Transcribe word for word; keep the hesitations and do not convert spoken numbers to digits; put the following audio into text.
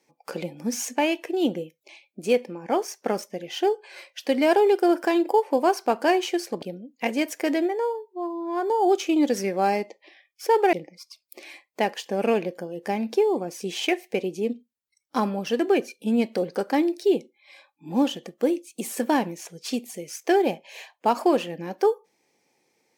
Клянусь своей книгой, Дед Мороз просто решил, что для роликовых коньков у вас пока еще слабые, а детское домино, оно очень развивает сообразительность. Так что роликовые коньки у вас еще впереди. А может быть и не только коньки. Может быть и с вами случится история, похожая на ту,